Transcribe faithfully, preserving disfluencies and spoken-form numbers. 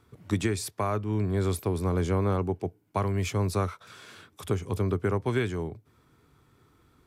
gdzieś spadł, nie został znaleziony, albo po paru miesiącach ktoś o tym dopiero powiedział.